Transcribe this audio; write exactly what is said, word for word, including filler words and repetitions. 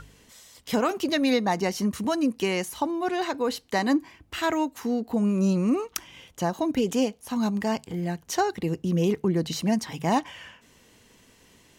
결혼기념일 맞이하신 부모님께 선물을 하고 싶다는 팔오구공님. 자, 홈페이지에 성함과 연락처 그리고 이메일 올려주시면 저희가